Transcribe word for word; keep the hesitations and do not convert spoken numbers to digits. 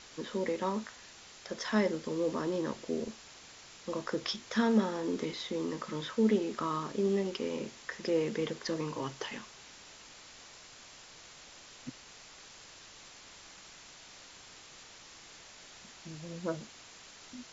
소리랑 기타 차이도 너무 많이 나고 뭔가 그 기타만 낼 수 있는 그런 소리가 있는 게 그게 매력적인 것 같아요. 음.